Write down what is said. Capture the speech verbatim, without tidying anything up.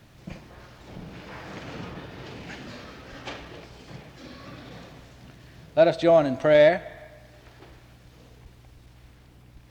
Let us join in prayer.